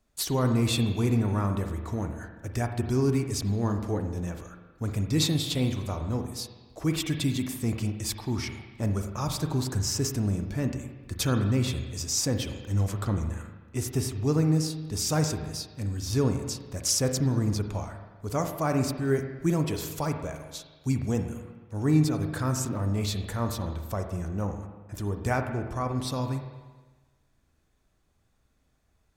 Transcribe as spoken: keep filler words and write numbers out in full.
To our nation waiting around every corner, adaptability is more important than ever. When conditions change without notice, quick strategic thinking is crucial, and with obstacles consistently impending, determination is essential in overcoming them. It's this willingness, decisiveness, and resilience that sets Marines apart. With our fighting spirit, we don't just fight battles, we win them. Marines are the constant our nation counts on to fight the unknown, and through adaptable problem solving,